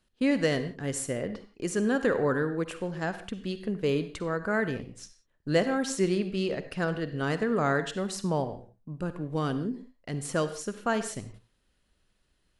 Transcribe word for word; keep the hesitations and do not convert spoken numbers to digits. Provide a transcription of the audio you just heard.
Here then, I said, is another order which will have to be conveyed to our guardians. Let our city be accounted neither large nor small, but one and self-sufficing.